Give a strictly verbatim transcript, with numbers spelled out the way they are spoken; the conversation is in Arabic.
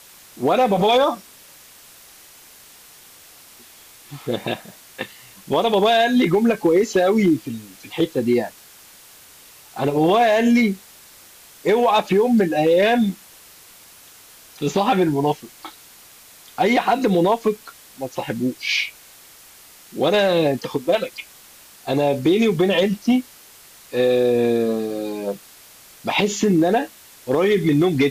وانا بابايا وانا بابايا قال لي جمله كويسه قوي في ال- في الحته دي يعني. انا بابايا قال لي اوعى في يوم من الايام تصاحب المنافق. اي حد منافق ما تصاحبوش. وانا انت خد بالك، انا بيني وبين عيلتي أه بحس ان انا قريب منهم